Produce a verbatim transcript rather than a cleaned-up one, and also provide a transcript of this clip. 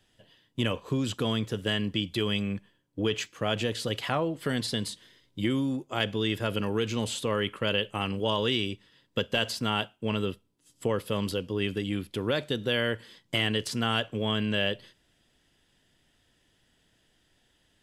you know, who's going to then be doing which projects? Like how, for instance, you, I believe, have an original story credit on Wall-E, but that's not one of the four films I believe that you've directed there. And it's not one that